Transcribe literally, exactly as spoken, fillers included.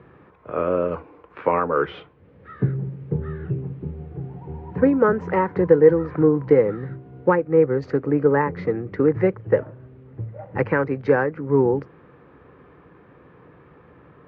Uh, farmers. Three months after the Littles moved in, white neighbors took legal action to evict them. A county judge ruled